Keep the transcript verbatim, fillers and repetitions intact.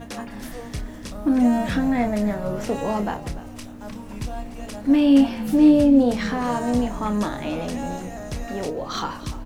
ข้างในมันยังรู้สึกว่าแบบไม่ไม่มีค่าไม่มีความหมายอะไรอยู่อะค่ะ